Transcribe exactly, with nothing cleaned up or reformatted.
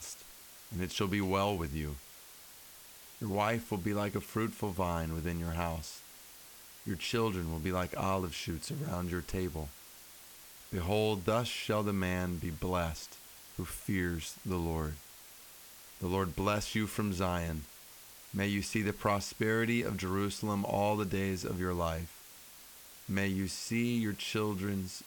and it shall be well with you. Your wife will be like a fruitful vine within your house. Your children will be like olive shoots around your table. Behold, thus shall the man be blessed who fears the Lord. The Lord bless you from Zion. May you see the prosperity of Jerusalem all the days of your life. May you see your children's